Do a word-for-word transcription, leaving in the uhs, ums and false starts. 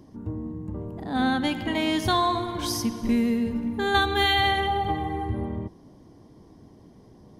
Avec les anges si purs, la mer